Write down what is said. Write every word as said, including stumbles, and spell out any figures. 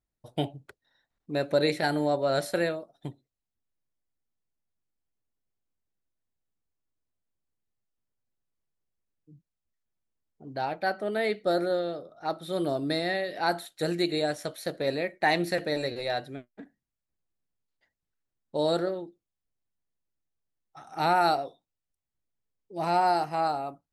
मैं परेशान हूँ, आप हंस रहे हो। डाटा तो नहीं, पर आप सुनो, मैं आज जल्दी गया, सबसे पहले टाइम से पहले गया आज मैं। और हाँ, हाँ हाँ,